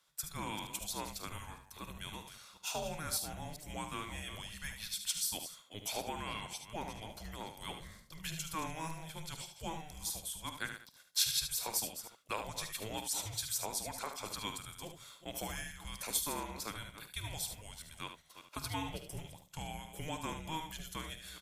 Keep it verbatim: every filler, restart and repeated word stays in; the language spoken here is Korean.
그 조사한 자료를 따르면 하원에서는 공화당이 뭐 이백이십칠 석 어, 과반을 확보하는 건 분명하고요. 민주당은 현재 확보한 의석수가 백칠십사 석, 나머지 경합 삼십사 석을 다 가져가더라도 어, 거의 그 다수당 사례는 뺏기는 것으로 보여집니다. 하지만 뭐 공, 저, 공화당과 민주당이